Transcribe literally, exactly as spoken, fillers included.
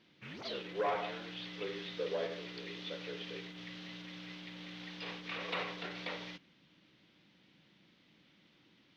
Rogers, please, the wife of the Secretary of State.